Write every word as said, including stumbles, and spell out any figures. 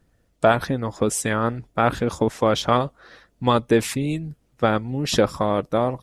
برخی نخستیان، برخی خفاشها، ماده فیل و موش خاردار